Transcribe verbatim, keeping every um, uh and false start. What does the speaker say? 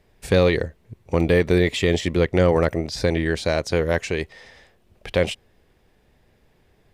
failure. One day the exchange could be like, no, we're not going to send you your sats, or actually potentially